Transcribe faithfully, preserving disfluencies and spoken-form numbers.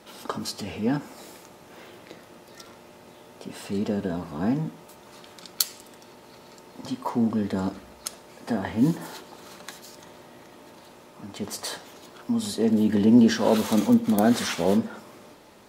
Kommst du her, die Feder da rein, die Kugel da dahin und jetzt muss es irgendwie gelingen, die Schraube von unten reinzuschrauben.